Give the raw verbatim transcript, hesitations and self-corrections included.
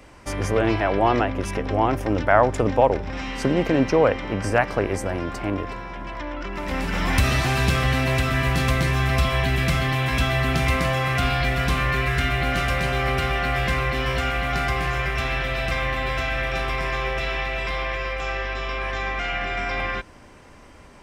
is learning how winemakers get wine from the barrel to the bottle so that you can enjoy it exactly as they intended.